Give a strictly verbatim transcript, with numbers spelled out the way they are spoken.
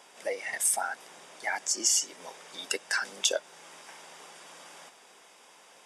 你吃飯也只是無意的吞著